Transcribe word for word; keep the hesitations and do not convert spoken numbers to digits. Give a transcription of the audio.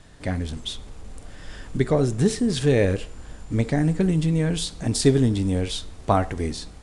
mechanisms. Because this is where mechanical engineers and civil engineers part ways.